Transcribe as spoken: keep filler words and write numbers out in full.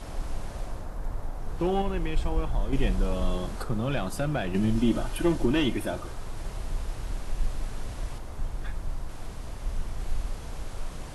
东欧那边稍微好一点的，可能两三百人民币吧，就跟国内一个价格。